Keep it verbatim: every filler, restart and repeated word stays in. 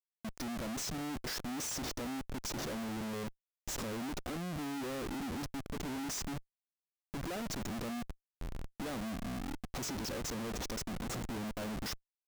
dem Ganzen schließt sich dann plötzlich eine junge Frau mit an, die äh, eben unsere Protagonisten begleitet. Und dann ja, passiert es auch sehr häufig, dass man einfach nur in eine